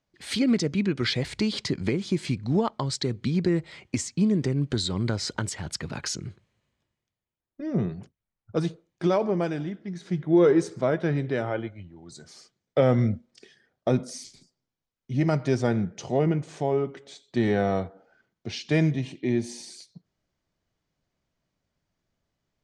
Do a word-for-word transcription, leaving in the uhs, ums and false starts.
viel mit der Bibel beschäftigt. Welche Figur aus der Bibel ist Ihnen denn besonders ans Herz gewachsen? Hm. Also ich glaube, meine Lieblingsfigur ist weiterhin der heilige Josef. Ähm, als jemand, der seinen Träumen folgt, der beständig ist,